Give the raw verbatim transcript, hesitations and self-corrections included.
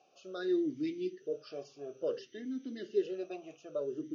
otrzymają wynik poprzez poczty, natomiast jeżeli będzie trzeba uzupełnić